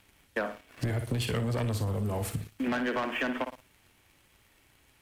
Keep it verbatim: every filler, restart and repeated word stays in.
Ja. Sie hatten nicht irgendwas anderes noch am Laufen? Nein, wir waren vierundzwanzig.